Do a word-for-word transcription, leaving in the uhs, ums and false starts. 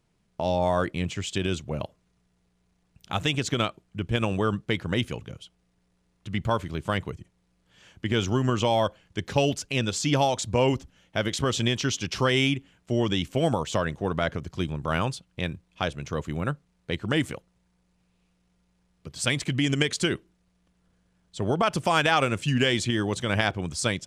are interested as well. I think it's going to depend on where Baker Mayfield goes, to be perfectly frank with you. Because rumors are the Colts and the Seahawks both have expressed an interest to trade for the former starting quarterback of the Cleveland Browns and Heisman Trophy winner, Baker Mayfield. But the Saints could be in the mix too. So we're about to find out in a few days here what's going to happen with the Saints.